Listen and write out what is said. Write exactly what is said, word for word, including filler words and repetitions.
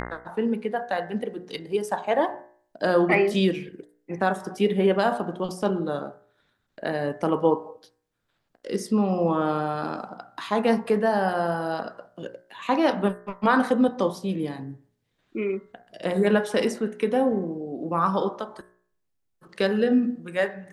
فيلم كده بتاع البنت اللي, بت... اللي هي ساحرة، آه، ايوه. وبتطير، بتعرف تطير هي بقى، فبتوصل آه، طلبات. اسمه آه، حاجة كده، حاجة بمعنى خدمة توصيل يعني. امم. آه، هي لابسة اسود كده و- ومعاها قطة بتتكلم بجد.